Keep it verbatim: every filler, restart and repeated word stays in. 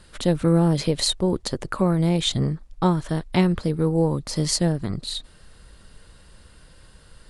a variety of sports at the coronation, Arthur amply rewards his servants.